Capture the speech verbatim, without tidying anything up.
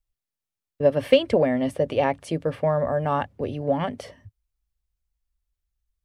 You have a faint awareness that the acts you perform are not what you want.